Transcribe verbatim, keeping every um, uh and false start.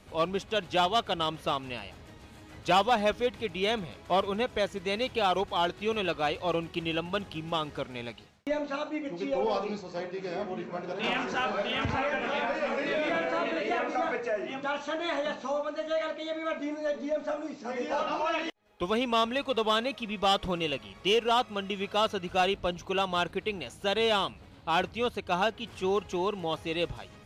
और मिस्टर जावा का नाम सामने आया। जावा हैफेड के डीएम हैं और उन्हें पैसे देने के आरोप आड़तियों ने लगाए और उनकी निलंबन की मांग करने लगे। डीएम साहब भी दो आदमी सोसाइटी के हैं, वो रिकमेंड करें। डीएम साहब डीएम साहब दर्शन है सौ बंदे जाएगा कि ये भी डीएम साहब ने हिस्सा दिया। तो वहीं मामले को दबाने की भी बात होने लगी। देर रात मंडी विकास अधिकारी पंचकुला मार्केटिंग ने सरेआम आड़तियों से कहा कि चोर चोर मौसेरे भाई।